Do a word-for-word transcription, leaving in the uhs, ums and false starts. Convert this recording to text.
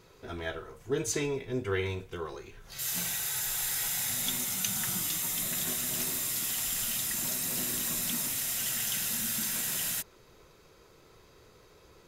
A matter of rinsing and draining thoroughly.